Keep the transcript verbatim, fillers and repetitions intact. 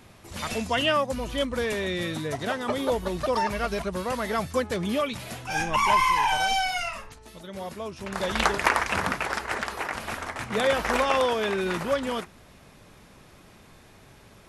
Acompañado, como siempre, el gran amigo, productor general de este programa, el gran Fuentes Viñoli. Hay un aplauso para él. No tenemos aplauso, un gallito. Y ahí a su lado el dueño